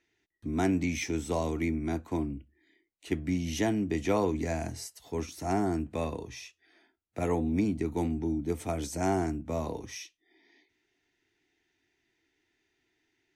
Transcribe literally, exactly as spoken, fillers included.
مندیش و زاری مکن که بیژن به جای است. خرسند باش بر امید گم بوده فرزند باش.